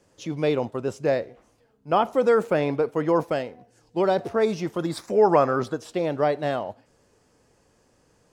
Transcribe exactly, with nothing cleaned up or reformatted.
you've made them for this day. Not for their fame, but for your fame. Lord, I praise you for these forerunners that stand right now.